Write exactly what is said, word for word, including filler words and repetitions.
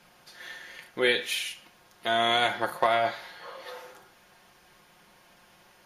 which uh, require